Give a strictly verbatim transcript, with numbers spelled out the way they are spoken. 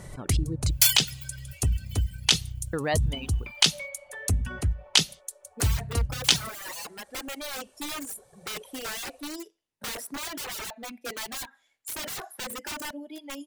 out he would do. Redmayne would. मतलब मैंने एक चीज देखी है कि पर्सनल डेवलपमेंट के लिए ना सिर्फ फिजिकल जरूरी नहीं